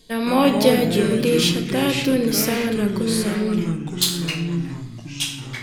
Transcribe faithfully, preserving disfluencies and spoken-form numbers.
na moja jumlisha tatu ni sawa na kumi na nne.